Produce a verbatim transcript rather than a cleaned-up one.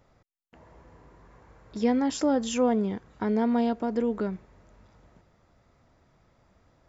я нашла джонни она моя подруга